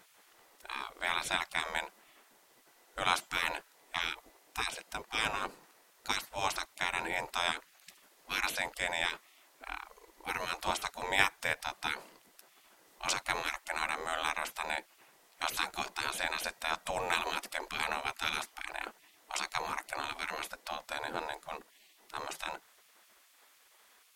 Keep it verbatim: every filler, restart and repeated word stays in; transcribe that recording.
vielä selkeämmin ylöspäin. Ja tämä sitten painaa kasvuosakkeiden hintoja varsinkin. Ja varmaan tuosta kun miettii tota osakemarkkinoiden myllerrystä, niin jossain kohtaa siinä sitten jo tunnelmatkin painuvat alaspäin. Ja osakemarkkinoilla varmasti tultiin ihan niin kuin tämmöisten